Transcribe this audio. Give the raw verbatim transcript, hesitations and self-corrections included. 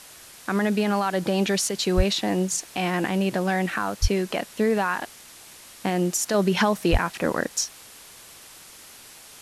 I'm going to be in a lot of dangerous situations, and I need to learn how to get through that and still be healthy afterwards.